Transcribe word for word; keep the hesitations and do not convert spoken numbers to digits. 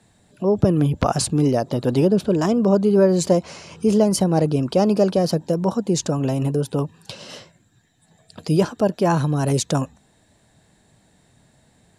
Open में ही पास मिल जाता है। तो देखिए दोस्तों लाइन बहुत ही ज़बरदस्त है। इस लाइन से हमारा गेम क्या निकल के आ सकता है, बहुत ही स्ट्रॉन्ग लाइन है दोस्तों। तो यहाँ पर क्या हमारा स्ट्रॉन्ग